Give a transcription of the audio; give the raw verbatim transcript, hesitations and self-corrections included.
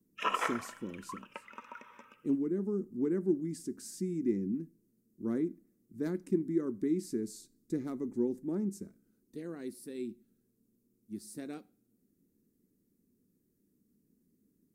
success for ourselves. And whatever whatever we succeed in, right, that can be our basis to have a growth mindset. Dare I say, you set up